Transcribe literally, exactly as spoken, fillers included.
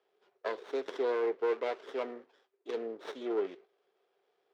of sexual reproduction in seaweed.